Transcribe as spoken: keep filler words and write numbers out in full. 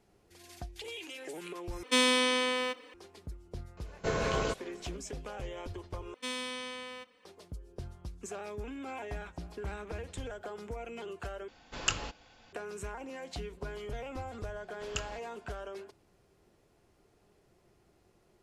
Tanzania chief ban yoy man balakan yayan karam